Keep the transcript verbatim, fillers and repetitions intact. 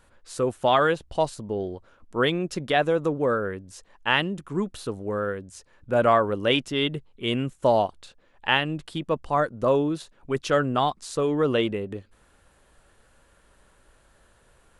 So far as possible, bring together the words and groups of words that are related in thought, and keep apart those which are not so related.